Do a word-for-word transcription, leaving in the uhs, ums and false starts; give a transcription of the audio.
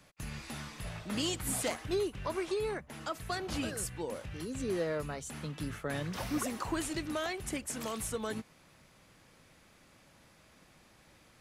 Neat set. Me, over here. A Fungi Explorer. Easy there, my stinky friend. Whose inquisitive mind takes him on some un-